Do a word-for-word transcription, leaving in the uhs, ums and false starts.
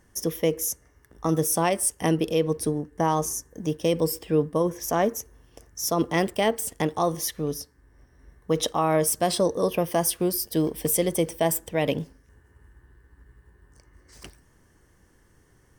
to fix on the sides and be able to pass the cables through both sides, some end caps, and other screws, which are special ultra fast screws to facilitate fast threading.